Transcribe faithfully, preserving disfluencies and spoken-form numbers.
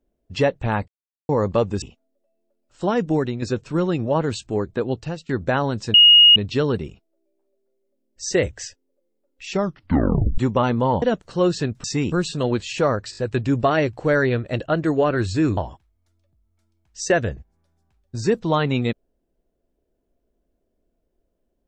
jetpack, or above the sea. Flyboarding is a thrilling water sport that will test your balance and agility. six. Shark Dubai Mall. Get up close and personal with sharks at the Dubai Aquarium and Underwater Zoo. seven. Zip lining and